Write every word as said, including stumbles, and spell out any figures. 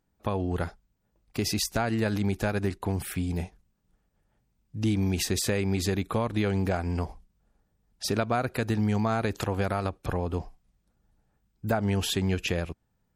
paura, che si staglia al limitare del confine. Dimmi se sei misericordia o inganno, se la barca del mio mare troverà l'approdo. Dammi un segno certo,